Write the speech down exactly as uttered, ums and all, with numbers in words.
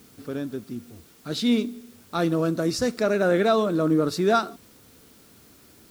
de diferente tipo. Allí hay noventa y seis carreras de grado en la universidad